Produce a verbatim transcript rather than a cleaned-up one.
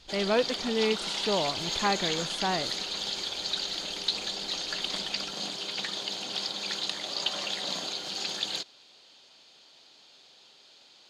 They rowed the canoe to shore and the cargo was saved.